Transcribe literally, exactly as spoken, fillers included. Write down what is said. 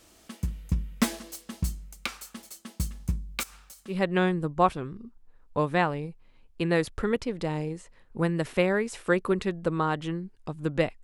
She had known the bottom, or valley, in those primitive days when the fairies frequented the margin of the beck.